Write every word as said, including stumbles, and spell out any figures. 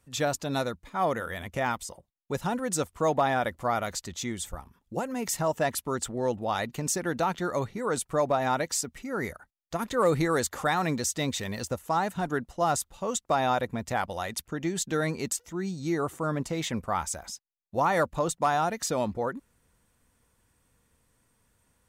just another powder in a capsule. With hundreds of probiotic products to choose from, what makes health experts worldwide consider Doctor Ohhira's probiotics superior? Doctor Ohhira's crowning distinction is the five hundred plus postbiotic metabolites produced during its three-year fermentation process. Why are postbiotics so important?